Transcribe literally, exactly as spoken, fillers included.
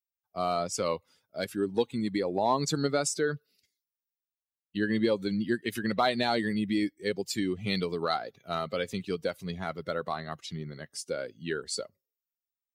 Uh, so uh, if you're looking to be a long-term investor, you're going to be able to, you're, if you're going to buy it now, you're going to be able to handle the ride. Uh, but I think you'll definitely have a better buying opportunity in the next uh, year or so.